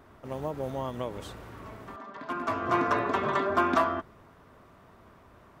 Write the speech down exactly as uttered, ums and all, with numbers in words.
برنامه با ما همراه باشید.